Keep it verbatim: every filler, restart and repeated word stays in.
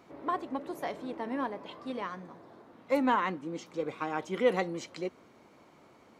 بعدك ما بتوثقي فيه تماما لتحكي لي عنه. ايه ما عندي مشكلة بحياتي غير هالمشكلة.